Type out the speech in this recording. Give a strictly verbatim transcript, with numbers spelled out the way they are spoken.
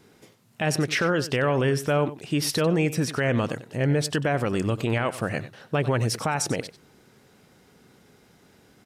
As mature as Daryl is, though, he still needs his grandmother and Mister Beverly looking out for him, like when his classmate